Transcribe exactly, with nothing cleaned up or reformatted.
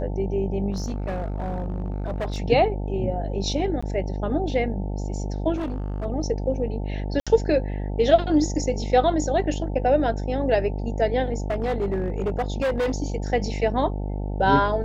des des des musiques, heu, en en portugais et heu et j'aime en fait, vraiment j'aime. C'est c'est trop joli, vraiment c'est trop joli. Parce que je trouve que les gens me disent que c'est différent, mais c'est vrai que je trouve qu'il y a quand même un triangle avec l'italien, l'espagnol et le et le portugais, même si c'est très différent, Oui. bah, on